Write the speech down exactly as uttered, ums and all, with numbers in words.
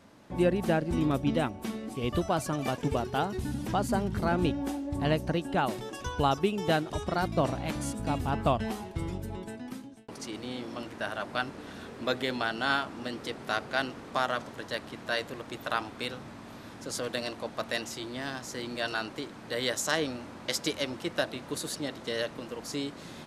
terdiri dari lima bidang, yaitu pasang batu bata, pasang keramik, elektrikal, plumbing, dan operator ekskavator. Ini memang kita harapkan bagaimana menciptakan para pekerja kita itu lebih terampil sesuai dengan kompetensinya, sehingga nanti daya saing S D M kita di khususnya di Jaya Konstruksi